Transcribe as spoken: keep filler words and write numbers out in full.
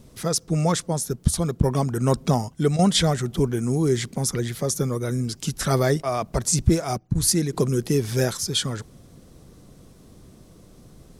First, pour moi, je pense que ce sont des programmes de notre temps. Le monde change autour de nous et je pense que la GIFAS, c'est un organisme qui travaille à participer à pousser les communautés vers ce changement.